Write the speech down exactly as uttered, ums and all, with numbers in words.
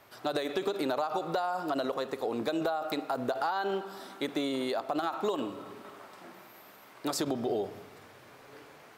Nga daytoy ket inarakop da nga nalukay ti kaon ganda kin addaan iti uh, panangaklon nga si bubuo.